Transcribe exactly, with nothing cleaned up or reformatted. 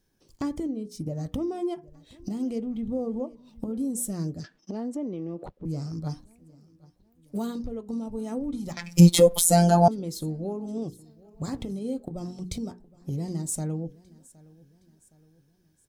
ate n'ekirala tomanya nange luliba olwo olinsanga nga nze nina okukuyamba. Wampologoma bwe yawulira ekyokusanga Wammese obw'olumu bw'atyo ne yeekuba mu mutima era n'asalawo